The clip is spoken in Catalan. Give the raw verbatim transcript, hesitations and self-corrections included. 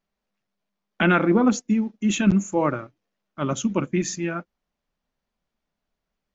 En arribar l'estiu ixen fora, a la superfície,